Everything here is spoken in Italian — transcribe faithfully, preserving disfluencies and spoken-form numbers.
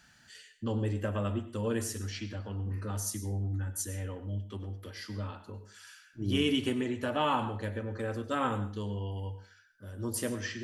non meritava la vittoria e se n'è uscita con un classico uno a zero molto molto asciugato. Mm. Ieri che meritavamo, che abbiamo creato tanto, eh, non siamo riusciti